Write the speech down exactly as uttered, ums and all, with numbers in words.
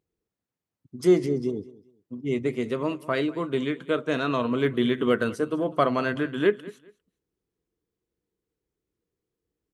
जी, जी, जी। जी, देखिए जब हम फ़ाइल को डिलीट करते हैं ना नॉर्मली डिलीट बटन से तो वो परमानेंटली डिलीट